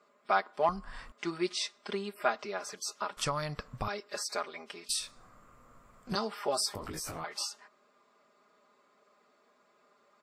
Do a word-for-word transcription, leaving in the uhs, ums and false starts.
backbone to which three fatty acids are joined by ester linkage. Now phosphoglycerides.